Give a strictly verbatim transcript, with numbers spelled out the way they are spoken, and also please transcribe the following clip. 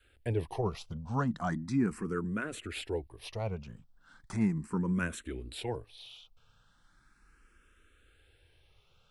And of course, the great idea for their masterstroke of strategy came from a masculine source.